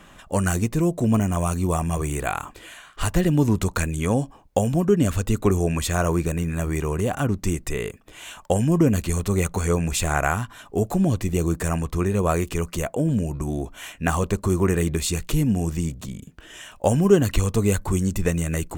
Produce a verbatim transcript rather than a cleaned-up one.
ona agĩtirwo kumana na wagi wa mawĩra. Hatarĩ mũthutũkanio, o mũndũ nĩ abatie kũrĩhwo mũcara ũiganaine na wĩra ũrĩa arutĩte. O mũndũ ena kĩhoto gĩa kũheo mũcara ũkũmũhotithia gũikara mũtũrĩre wa gĩkĩro kĩa ũmũndũ na ahote kwĩgũrĩra indo cia kĩmũthingi. O mũndũ ena kĩhoto gĩa kwĩnyitithania na ikundi